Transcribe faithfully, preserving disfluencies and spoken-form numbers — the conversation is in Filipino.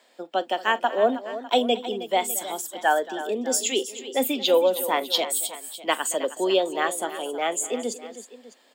Ng pagkakataon ay nag-invest sa hospitality industry na si Joel Sanchez, na kasalukuyang nasa finance industry.